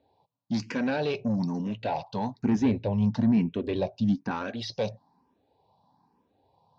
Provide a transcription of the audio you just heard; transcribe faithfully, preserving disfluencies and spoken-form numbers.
Il canale uno mutato presenta un incremento dell'attività rispetto